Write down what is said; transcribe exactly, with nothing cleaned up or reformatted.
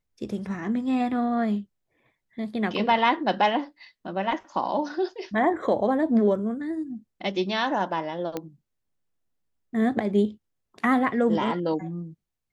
Chị thỉnh thoảng mới nghe thôi. Khi nào Kiểu cũng ballad mà ballad mà ballad khổ. ballad khổ, ballad buồn luôn á. À, chị nhớ rồi, bài Lạ Lùng. À, bài gì? À, Lạ Lùng. Lạ Ừ. Lùng.